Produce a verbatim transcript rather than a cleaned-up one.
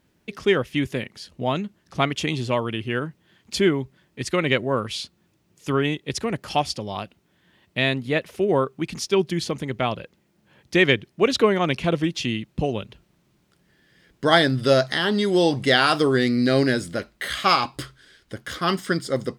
Make clear a few things. One, climate change is already here. Two, it's going to get worse. Three, it's going to cost a lot. And yet four, we can still do something about it. David, what is going on in Katowice, Poland? Brian, the annual gathering known as the COP, the Conference of the